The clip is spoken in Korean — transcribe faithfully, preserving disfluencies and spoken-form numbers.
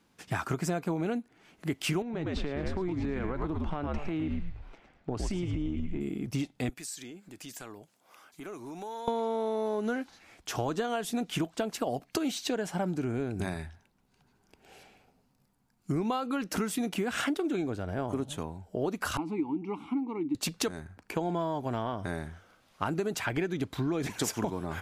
야, 그렇게 생각해 보면은 이게 기록 매체, 소위 이제 레코드판, 테이프, 뭐 씨디, 엠피쓰리, 이제 디지털로 이런 음원을 저장할 수 있는 기록 장치가 없던 시절의 사람들은 네. 음악을 들을 수 있는 기회가 한정적인 거잖아요. 그렇죠. 어디 가서 연주를 하는 거를 이제 직접 네. 경험하거나 네. 안 되면 자기라도 이제 불러야 직접 부르거나